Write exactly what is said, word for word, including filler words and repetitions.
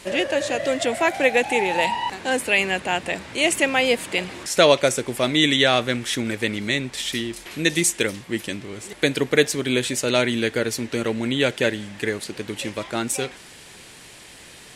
Și atunci îmi fac pregătirile în străinătate. Este mai ieftin. Stau acasă cu familia, avem și un eveniment și ne distrăm weekendul ăsta. Pentru prețurile și salariile care sunt în România, chiar e greu să te duci în vacanță.